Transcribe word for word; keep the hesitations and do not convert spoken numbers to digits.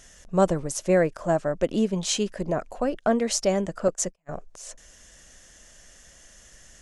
Mother was very clever, but even she could not quite understand the cook's accounts.